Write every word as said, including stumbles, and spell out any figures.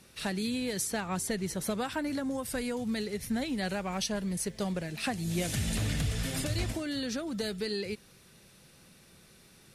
حالي الساعة السادسة صباحا إلى موفى يوم الاثنين الرابع عشر من سبتمبر الحالي. فريق الجودة بال